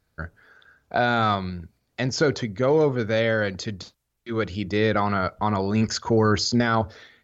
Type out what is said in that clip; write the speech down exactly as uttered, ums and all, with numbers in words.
Um, and so to go over there and to do what he did on a on a links course. Now,